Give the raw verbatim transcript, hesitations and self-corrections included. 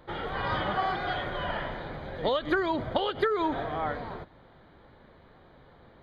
Pull it through, pull it through.